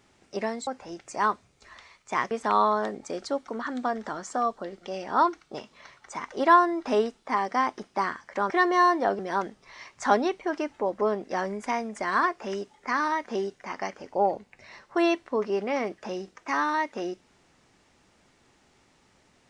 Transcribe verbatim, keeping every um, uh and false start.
이런 식으로 돼 있죠. 자, 그래서 이제 조금 한 번 더 써 볼게요. 네. 자, 이런 데이터가 있다. 그럼, 그러면 여기면 전위표기법은 연산자 데이터 데이터가 되고, 후위표기는 데이터 데이터